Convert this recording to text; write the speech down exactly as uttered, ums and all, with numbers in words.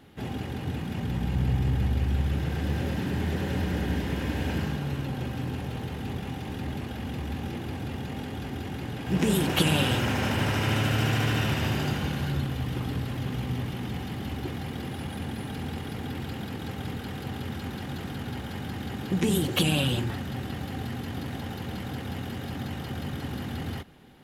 Be gay. Be game.